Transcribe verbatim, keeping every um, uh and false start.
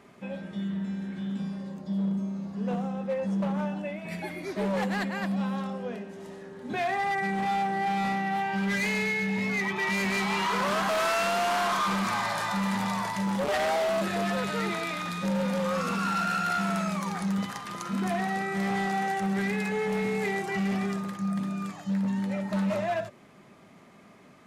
Love is finally showing my way. Marry me. Marry me.